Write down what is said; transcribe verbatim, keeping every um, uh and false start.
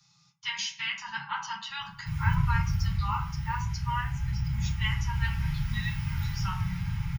Der spätere Atatürk arbeitete dort erstmals mit dem späteren Knöten zusammen.